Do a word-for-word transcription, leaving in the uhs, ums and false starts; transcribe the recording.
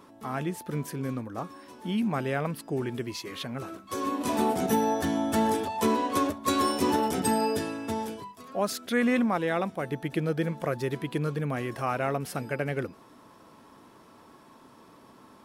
Alice സ്പ്രിങ്സിൽ നിന്നുമുള്ള ഈ മലയാളം സ്കൂളിന്റെ വിശേഷങ്ങളാണ്. ഓസ്ട്രേലിയയിൽ മലയാളം പഠിപ്പിക്കുന്നതിനും പ്രചരിപ്പിക്കുന്നതിനുമായി ധാരാളം സംഘടനകളും